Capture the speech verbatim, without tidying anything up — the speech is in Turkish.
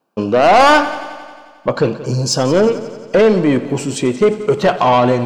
Bakın insanın en büyük hususiyeti hep öte alem.